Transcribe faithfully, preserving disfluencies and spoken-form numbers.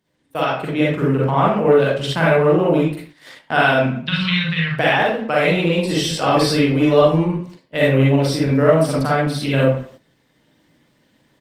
thought could be improved upon, or that just kind of were a little weak. Um, doesn't mean that they're bad by any means. It's just obviously we love them and we want to see them grow. And sometimes, you know,